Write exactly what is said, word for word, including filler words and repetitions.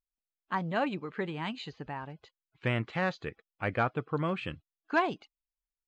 I know you were pretty anxious about it. Fantastic. I got the promotion. Great.